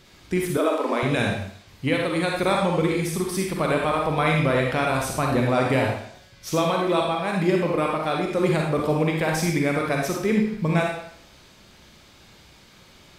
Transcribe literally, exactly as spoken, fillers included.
aktif dalam permainan. Ia terlihat kerap memberi instruksi kepada para pemain Bayangkara sepanjang laga. Selama di lapangan, dia beberapa kali terlihat berkomunikasi dengan rekan setim mengat